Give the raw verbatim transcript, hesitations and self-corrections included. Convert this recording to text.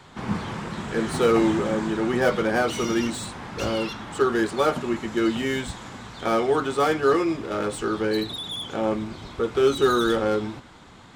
And so, um, you know, we happen to have some of these uh, surveys left that we could go use, uh, or design your own uh, survey. Um, but those are um,